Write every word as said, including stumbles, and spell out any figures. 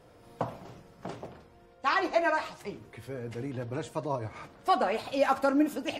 تعالي هنا رايحه فين؟ كفايه دليله، بلاش فضايح. فضايح ايه اكتر من فضيحه